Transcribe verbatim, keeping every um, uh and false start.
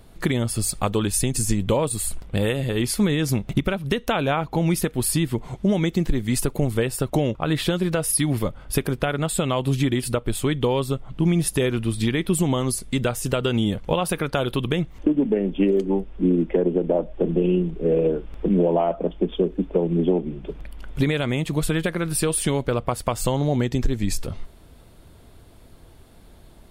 crianças, adolescentes e idosos? É, é isso mesmo. E para detalhar como isso é possível, o Momento Entrevista conversa com Alexandre da Silva, secretário nacional dos Direitos da Pessoa Idosa do Ministério dos Direitos Humanos e da Cidadania. Olá, secretário, tudo bem? Tudo bem, Diego, e quero já dar também é, um olá para as pessoas que estão nos ouvindo. Primeiramente, gostaria de agradecer ao senhor pela participação no Momento Entrevista.